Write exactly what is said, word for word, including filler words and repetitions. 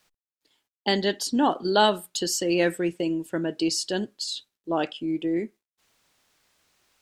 And it's not love to see everything from a distance, like you do.